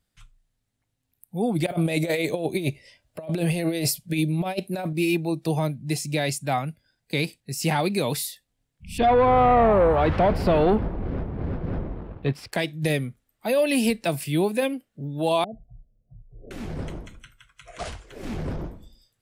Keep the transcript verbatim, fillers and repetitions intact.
Oh, we got a Mega A O E. Problem here is we might not be able to hunt these guys down. Okay, let's see how it goes. Shower! I thought so. Let's kite them. I only hit a few of them? What?